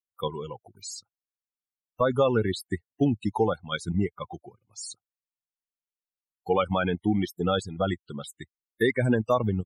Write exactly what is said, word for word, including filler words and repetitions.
kouluelokuvissa. Tai galleristi punkki kolehmaisen miekkakokoelmassa. Kolehmainen tunnisti naisen välittömästi, eikä hänen tarvinnut